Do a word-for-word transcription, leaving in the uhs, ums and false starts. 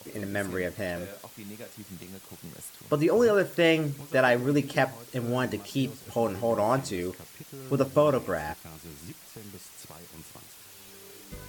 in memory of him. But the only other thing that I really kept and wanted to keep hold and hold on to was a photograph.